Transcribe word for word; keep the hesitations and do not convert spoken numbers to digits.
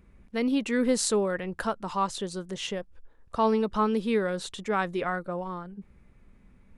Then he drew his sword and cut the hawsers of the ship, calling upon the heroes to drive the Argo on.